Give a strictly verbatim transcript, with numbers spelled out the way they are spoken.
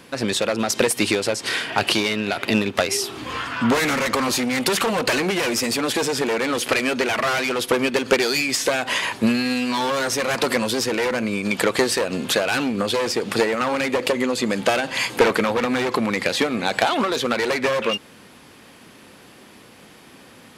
Las emisoras más prestigiosas aquí en, la, en el país. Bueno, reconocimientos como tal en Villavicencio no es que se celebren los premios de la radio, los premios del periodista, no hace rato que no se celebran ni, ni creo que se, se harán, no sé, pues sería una buena idea que alguien los inventara, pero que no fuera un medio de comunicación. Acá a uno le sonaría la idea de pronto.